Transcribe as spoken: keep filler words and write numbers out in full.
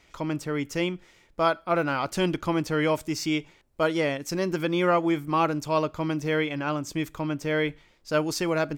commentary team. But I don't know, I turned the commentary off this year. But yeah, it's an end of an era with Martin Tyler commentary and Alan Smith commentary. So we'll see what happens.